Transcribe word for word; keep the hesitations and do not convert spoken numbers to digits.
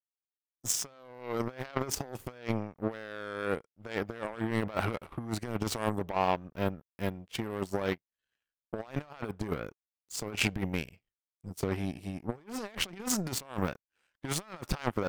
So they have this whole thing where they they're arguing about who, who's gonna disarm the bomb, and and Chihiro's like, well, I know how to do it, so it should be me. And so he he well he doesn't actually he doesn't disarm it. There's not enough time for that